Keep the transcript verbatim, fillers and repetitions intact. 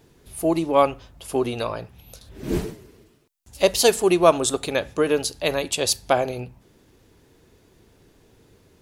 forty-one to forty-nine. Episode forty-one was looking at Britain's N H S banning